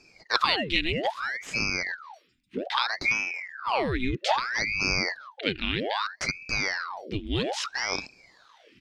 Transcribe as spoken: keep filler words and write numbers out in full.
I'm getting tired. Are you tired? But I'm not. The ones